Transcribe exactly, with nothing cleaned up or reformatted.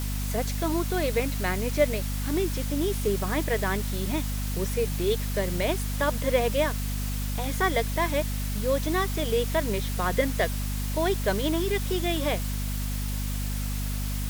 सच कहूँ तो event manager ने हमें जितनी सेवाएं प्रदान की हैं, उसे देखकर मैं स्तब्ध रह गया। ऐसा लगता है योजना से लेकर निष्पादन तक कोई कमी नहीं रखी गई है।